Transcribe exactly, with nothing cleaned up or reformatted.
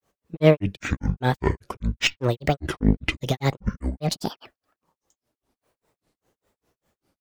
Mary Martha Ladybug the garden.